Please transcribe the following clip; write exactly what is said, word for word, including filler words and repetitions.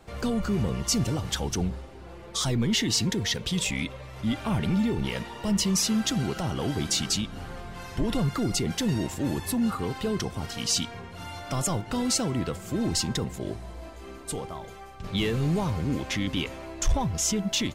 高歌猛进的浪潮中，海门市行政审批局以二零一六年搬迁新政务大楼为契机，不断构建政务服务综合标准化体系，打造高效率的服务型政府，做到言万物之变，创先致